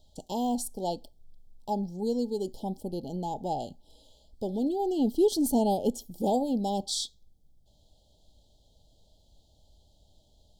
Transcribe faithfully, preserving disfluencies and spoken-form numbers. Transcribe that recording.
to ask, like, I'm really, really comforted in that way. But when you're in the infusion center, it's very much